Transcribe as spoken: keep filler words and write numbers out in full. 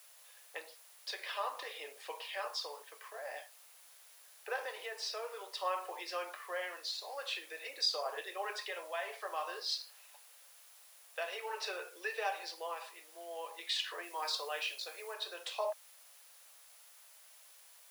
and to come to him for counsel and for prayer. But that meant he had so little time for his own prayer and solitude that he decided, in order to get away from others, that he wanted to live out his life in more extreme isolation. So he went to the top